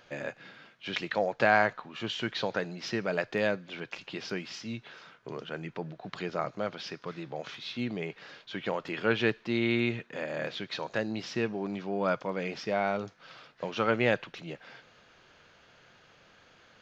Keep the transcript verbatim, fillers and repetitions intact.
euh, juste les contacts ou juste ceux qui sont admissibles à la T E D, je vais cliquer ça ici. J'en ai pas beaucoup présentement parce que ce n'est pas des bons fichiers, mais ceux qui ont été rejetés, euh, ceux qui sont admissibles au niveau euh, provincial. Donc, je reviens à tout client.